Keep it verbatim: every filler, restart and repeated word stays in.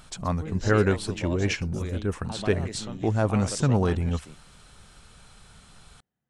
on the comparative situation of the different states will have an assimilating effect.